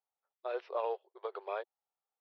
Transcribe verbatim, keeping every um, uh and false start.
als auch über Gemeinden